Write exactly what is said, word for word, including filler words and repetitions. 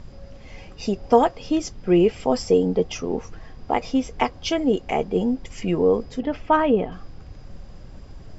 He thought he's brave for saying the truth, but he's actually adding fuel to the fire.